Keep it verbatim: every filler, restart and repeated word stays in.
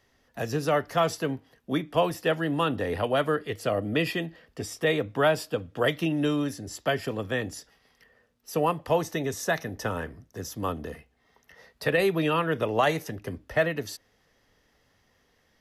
As is our custom, we post every Monday. However, it's our mission to stay abreast of breaking news and special events. So I'm posting a second time this Monday. Today, we honor the life and competitive